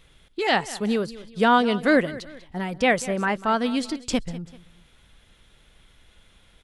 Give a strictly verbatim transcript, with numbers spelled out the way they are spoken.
Yes, when he was young and verdant, and I dare say my father used to tip him.